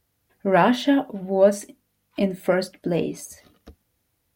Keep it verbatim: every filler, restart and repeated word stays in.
Russia was in first place.